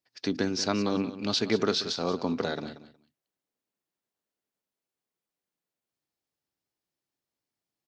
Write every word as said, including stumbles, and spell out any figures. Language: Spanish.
Estoy pensando, no sé qué procesador comprarme.